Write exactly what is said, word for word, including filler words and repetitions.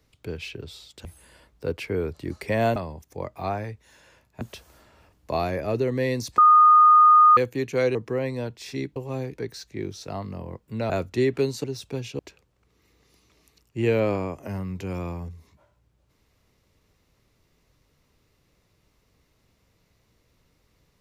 suspicious to the truth. You can know, for I have by other means. If you try to bring a cheap light excuse, I'll know. No, have deep and sort of special. Yeah, and uh,